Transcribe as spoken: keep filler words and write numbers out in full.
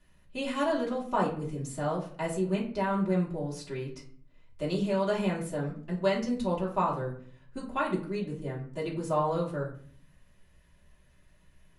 He had a little fight with himself as he went down Wimpole Street. Then he hailed a hansom and went and told her father, who quite agreed with him that it was all over.